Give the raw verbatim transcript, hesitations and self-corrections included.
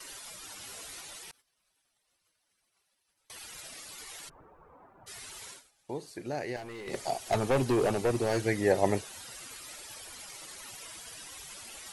بص، لا يعني انا برضو انا برضو عايز اجي اعمل